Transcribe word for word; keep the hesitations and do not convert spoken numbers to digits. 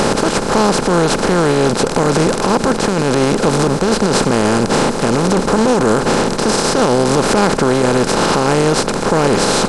Such prosperous periods are the opportunity of the businessman and of the promoter to sell the factory at its highest price.